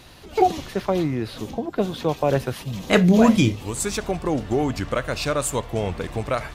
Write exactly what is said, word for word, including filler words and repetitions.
Como que você faz isso? Como que o seu aparece assim? É bug. Ué? Você já comprou o Gold pra caixar a sua conta e comprar